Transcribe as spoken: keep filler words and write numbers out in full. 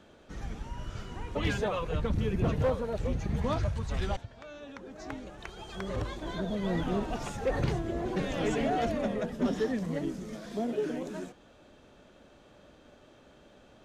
Oui, ça. Quand il pose la suite, tu lui vois. Le petit.